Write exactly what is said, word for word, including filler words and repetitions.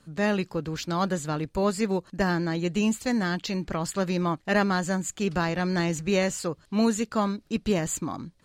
velikodušno odazvali pozivu da na jedinstven način proslavimo Ramazanski Bajram na es be esu muzikom i pjesmom.